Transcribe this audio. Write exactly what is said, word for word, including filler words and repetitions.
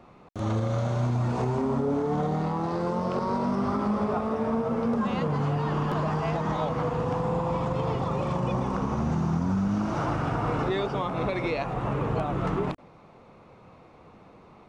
Dia semua pergi ya.